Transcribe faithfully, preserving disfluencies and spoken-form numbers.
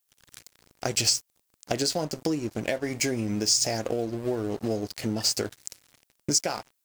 I just, I just want to believe in every dream this sad old world, world can muster. This guy,